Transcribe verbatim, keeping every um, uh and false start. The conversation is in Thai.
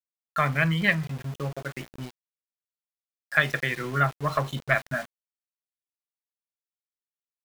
ก่อนหน้านี้ยังเห็นทำตัวปกติดีใครจะไปรู้ล่ะว่าเขาคิดแบบนั้น